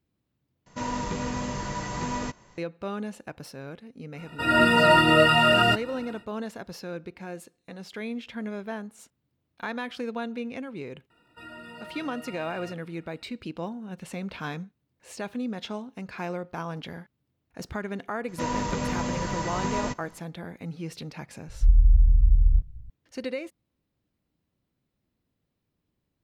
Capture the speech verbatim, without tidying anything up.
A bonus episode, you may have noticed. And I'm labeling it a bonus episode because, in a strange turn of events, I'm actually the one being interviewed. A few months ago, I was interviewed by two people at the same time, Stephanie Mitchell and Kyler Ballinger, as part of an art exhibit that was happening at the Lawndale Art Center in Houston, Texas. So today's